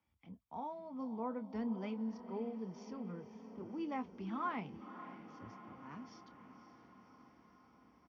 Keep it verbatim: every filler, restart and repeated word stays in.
and all the Lord of Dunlavin's gold and silver that we left behind," says the last.